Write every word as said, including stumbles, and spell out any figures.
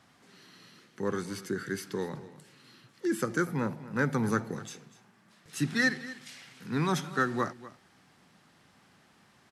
по Рождестве Христова. И, соответственно, на этом закончим. Теперь немножко как бы